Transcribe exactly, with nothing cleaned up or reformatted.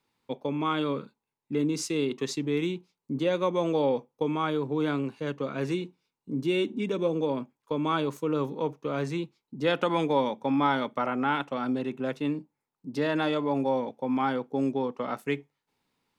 ko mayo lenise to siberi, jeegabo ngo ko mayo huyang he to Asie, jeeɗiɗiɓo ngo ko mayo fleuve up to Asie, jeetoɓo ngo ko mayo Parana to Amerique latine, jeenayoɓo ngo ko mayo Congo to Afrique,